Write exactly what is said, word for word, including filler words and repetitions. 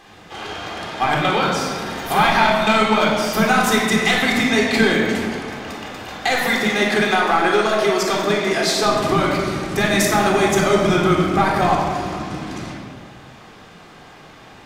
I have no words. I have no words. Fnatic did everything they could. Everything they could in that round. It looked like it was completely a shut book. Dennis found a way to open the book back up.